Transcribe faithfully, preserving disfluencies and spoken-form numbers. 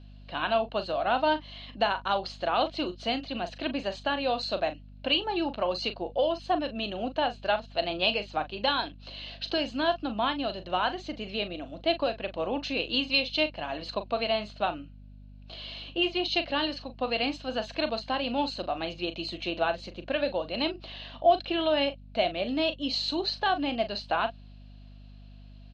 Kana upozorava da Australci u centrima skrbi za starije osobe primaju u prosjeku osam minuta zdravstvene njege svaki dan, što je znatno manje od dvadeset dvije minute koje preporučuje izvješće Kraljevskog povjerenstva. Izvješće Kraljevskog povjerenstva za skrb o starijim osobama iz dvije tisuće dvadeset prve. godine otkrilo je temeljne i sustavne nedostatke